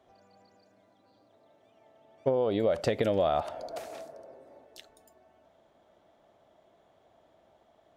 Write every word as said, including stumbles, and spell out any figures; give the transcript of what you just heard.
Oh, you are taking a while.